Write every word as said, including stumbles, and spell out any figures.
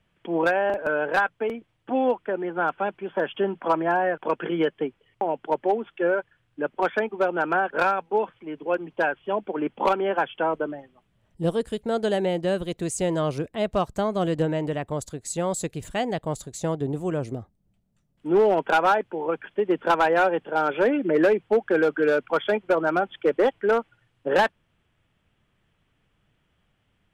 pourrait euh, rapper pour que mes enfants puissent acheter une première propriété. On propose que le prochain gouvernement rembourse les droits de mutation pour les premiers acheteurs de maisons. Le recrutement de la main-d'œuvre est aussi un enjeu important dans le domaine de la construction, ce qui freine la construction de nouveaux logements. Nous, on travaille pour recruter des travailleurs étrangers, mais là, il faut que le, le prochain gouvernement du Québec, là, rapide